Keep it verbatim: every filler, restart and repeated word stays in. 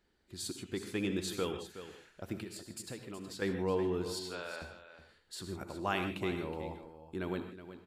is such a big thing in this film. I think it's it's taken on the same role as uh, something like The Lion King, or you know when